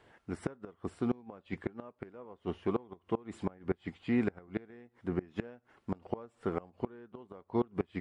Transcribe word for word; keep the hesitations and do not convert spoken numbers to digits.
Li ser derxistin û maçîkirina pêlava sosyolog Doktor İsmaîl Beşikçî li Hewlêrê dibêje min xwest gamxurê doza Kurd